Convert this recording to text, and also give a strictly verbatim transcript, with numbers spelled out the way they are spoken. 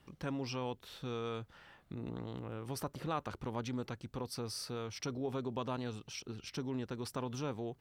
temu, że od, w ostatnich latach prowadzimy taki proces szczegółowego badania, szczególnie tego starodrzewu.